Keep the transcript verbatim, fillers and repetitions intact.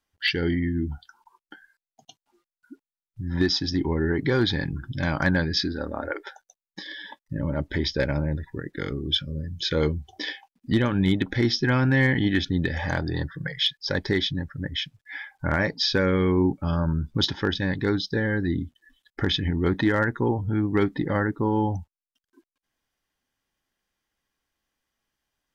show you this is the order it goes in. Now I know this is a lot of, you know, when I paste that on there, look where it goes. So you don't need to paste it on there, you just need to have the information, citation information. Alright, so um, what's the first thing that goes there? The person who wrote the article, who wrote the article.